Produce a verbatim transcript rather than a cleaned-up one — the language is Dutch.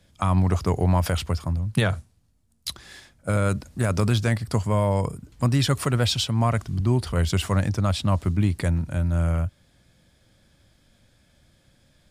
aanmoedigde om aan vechtsport te gaan doen. Ja. Uh, ja, dat is denk ik toch wel... Want die is ook voor de westerse markt bedoeld geweest. Dus voor een internationaal publiek. En, en uh,